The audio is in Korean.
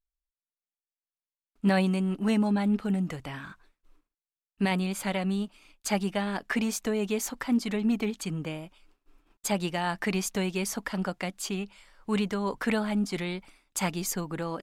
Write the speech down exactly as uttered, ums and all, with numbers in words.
너희는 외모만 보는도다. 만일 사람이 자기가 그리스도에게 속한 줄을 믿을진대 자기가 그리스도에게 속한 것 같이 우리도 그러한 줄을 자기 속으로